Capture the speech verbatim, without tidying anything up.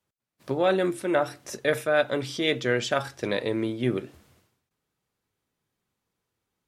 Bhuailim fanacht ar feadh an chéidear seachtaine i mí Iúil.